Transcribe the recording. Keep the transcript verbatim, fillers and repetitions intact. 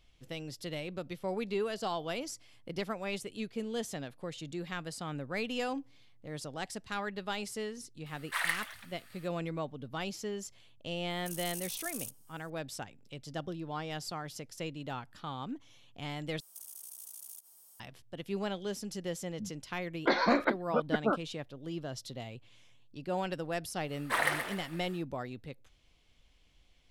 things today. But before we do, as always, the different ways that you can listen. Of course, you do have us on the radio. There's Alexa-powered devices. You have the app that could go on your mobile devices. And then there's streaming on our website. It's W I S R six eighty dot com. And there's But if you want to listen to this in its entirety after we're all done, in case you have to leave us today, you go onto the website and, and in that menu bar you pick